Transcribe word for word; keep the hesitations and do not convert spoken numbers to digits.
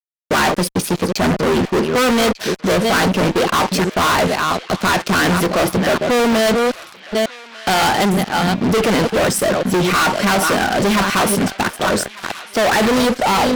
live a specific temporary permit, the fine can be up to five, five times the cost of the permit. Uh, and uh, they can enforce it. They have house, uh, they have house inspectors. So I believe uh,